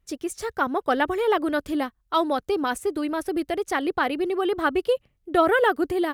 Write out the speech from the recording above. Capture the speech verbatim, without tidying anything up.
ଚିକିତ୍ସା କାମ କଲା ଭଳିଆ ଲାଗୁନଥିଲା, ଆଉ ମତେ ମାସେ ଦୁଇ ମାସ ଭିତରେ ଚାଲିପାରିବିନି ବୋଲି ଭାବିକି ଡର ଲାଗୁଥିଲା ।